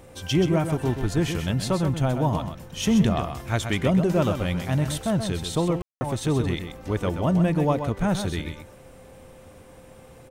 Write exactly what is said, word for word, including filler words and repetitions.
geographical position in southern Taiwan, Xingda has begun developing an expansive solar power facility with a one megawatt capacity